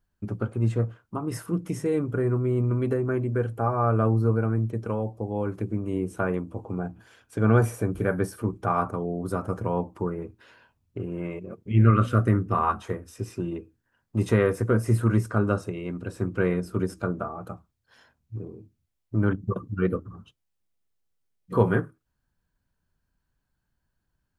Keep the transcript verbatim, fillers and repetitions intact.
perché dice, ma mi sfrutti sempre, non mi, non mi dai mai libertà, la uso veramente troppo a volte, quindi sai un po' com'è. Secondo me si sentirebbe sfruttata o usata troppo e, e, e non lasciata in pace, sì sì. Dice, se- si surriscalda sempre, sempre surriscaldata. E non gli do non gli do pace. Come?